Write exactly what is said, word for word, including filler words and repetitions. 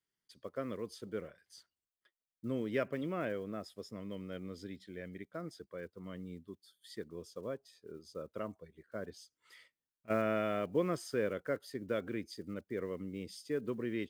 пока народ собирается. Ну, я понимаю, у нас в основном, наверное, зрители американцы, поэтому они идут все голосовать за Трампа или Харрис. Бонасера, как всегда, Грицев на первом месте. Добрый вечер.